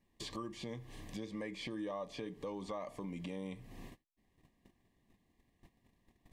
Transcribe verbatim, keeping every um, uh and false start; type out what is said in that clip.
description. Just make sure y'all check those out for me, gang.